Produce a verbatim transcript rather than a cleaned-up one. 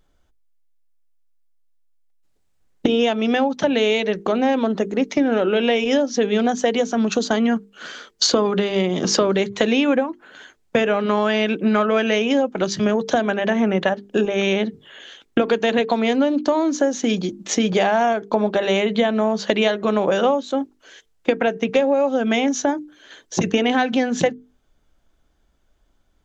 Sí, a mí me gusta leer. El Conde de Montecristi no lo he leído. Se vio una serie hace muchos años sobre, sobre este libro, pero no, he- no lo he leído, pero sí me gusta de manera general leer. Lo que te recomiendo entonces, si, si ya como que leer ya no sería algo novedoso, que practiques juegos de mesa. Si tienes alguien cerca